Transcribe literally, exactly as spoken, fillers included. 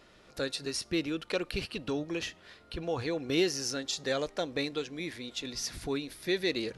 desse período, que era o Kirk Douglas, que morreu meses antes dela, também em dois mil e vinte. Ele se foi em fevereiro.